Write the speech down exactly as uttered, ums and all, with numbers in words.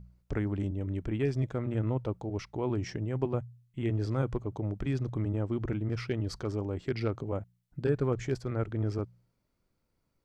проявлением неприязни ко мне, но такого шквала еще не было, и я не знаю, по какому признаку меня выбрали мишенью», — сказала Ахеджакова. «Да это в общественной организации